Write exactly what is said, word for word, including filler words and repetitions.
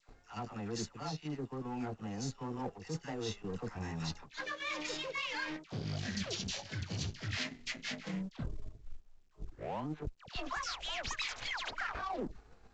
あなたのより素晴らしいレコード音楽の演奏のお手伝いをしようと考えました。